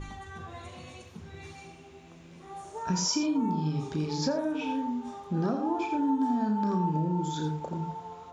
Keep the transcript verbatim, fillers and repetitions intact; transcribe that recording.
Осенние пейзажи, наложенные на музыку.